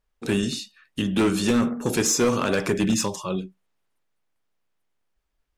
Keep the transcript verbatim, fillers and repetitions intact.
pays, il devient professeur à l'Académie centrale.